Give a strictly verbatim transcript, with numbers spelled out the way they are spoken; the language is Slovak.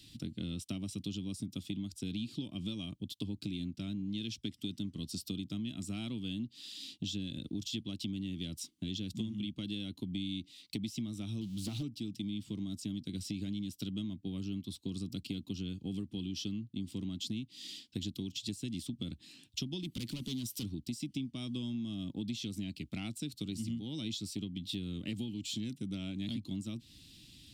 tak stáva sa to, že vlastne tá firma chce rýchlo a veľa od toho klienta, nerešpektuje ten proces, ktorý tam je a zároveň, že určite platí menej viac. Hej, že aj v tom mm-hmm. prípade, akoby, keby si ma zahl- zahltil tými informáciami, tak asi ich ani nestrebem a považujem to skôr za taký akože overpollution informačný, takže to určite sedí, super. Čo boli prekvapenia z trhu? Ty si tým pádom odišiel z nejakej práce, v ktorej mm-hmm. si bol a išiel si robiť evolučne, teda nejaký konzult.